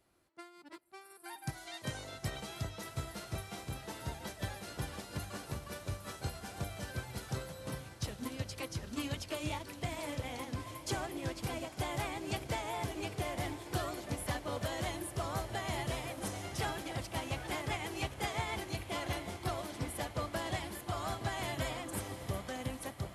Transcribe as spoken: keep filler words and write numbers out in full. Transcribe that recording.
Чорні очка, чорні очка, як терен, чорні очка, як терен, як терен, як терен, коли ж ми поберем з поперець. Чорні очка, як терен, як терен, як терен, коли ж ми поберем з поперець. Поберемця,